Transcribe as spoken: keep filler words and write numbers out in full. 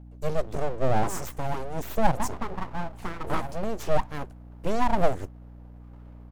или другое состояние сердца, в отличие от первых